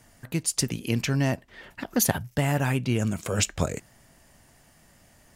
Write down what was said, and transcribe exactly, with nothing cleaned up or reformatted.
Markets to the internet, that was a bad idea in the first place.